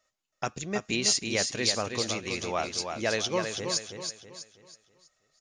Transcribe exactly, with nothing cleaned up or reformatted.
Al primer pis hi ha tres balcons individuals i a les golfes